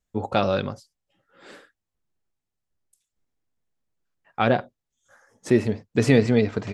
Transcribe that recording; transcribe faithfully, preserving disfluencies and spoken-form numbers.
buscado además. Ahora, sí, decime, decime, decime y después te